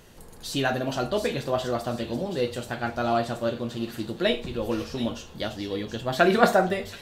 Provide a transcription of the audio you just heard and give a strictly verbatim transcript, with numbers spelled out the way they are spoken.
si la tenemos al tope, que esto va a ser bastante común. De hecho, esta carta la vais a poder conseguir free to play. Y luego en los summons, ya os digo yo que os va a salir bastante.